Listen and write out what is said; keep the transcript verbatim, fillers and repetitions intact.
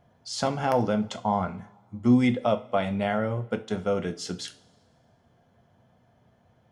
Somehow limped on, buoyed up by a narrow but devoted subscriber.